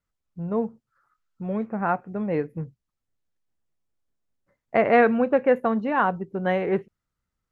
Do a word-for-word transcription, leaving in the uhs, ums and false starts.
Nu, muito rápido mesmo. É, é muita questão de hábito, né?